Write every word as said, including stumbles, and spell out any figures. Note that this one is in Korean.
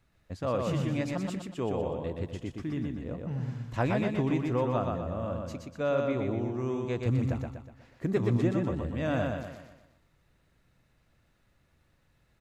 그래서 시중에 삼십조 원의 대출이 풀리는데요. 음. 당연히 돈이 들어가면 집값이 오르게 됩니다. 근데 문제는 뭐냐면